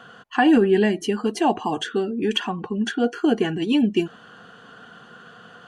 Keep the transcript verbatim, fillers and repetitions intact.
还有一类结合轿跑车与敞篷车特点的硬顶。